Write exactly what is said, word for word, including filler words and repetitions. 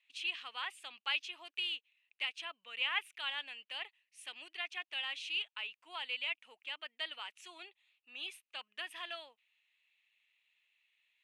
ची हवा संपायची होती. त्याच्या बऱ्याच काळानंतर समुद्राच्या तळाशी ऐकू आलेल्या ठोक्याबद्दल वाचून मी स्तब्ध झालो.